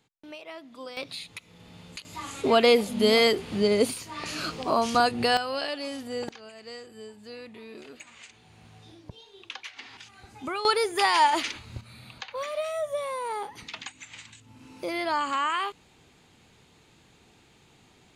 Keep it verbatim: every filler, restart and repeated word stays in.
Made a glitch. What is this? This? Oh my god, what is this? What is this? Doo doo. Bro, what is that? What is that? Is it a hive?